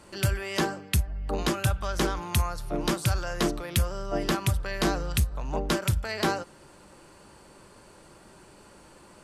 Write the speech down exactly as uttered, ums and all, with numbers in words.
Lo olvidado, cómo la pasamos. Fuimos a la disco y los bailamos pegados, como perros pegados.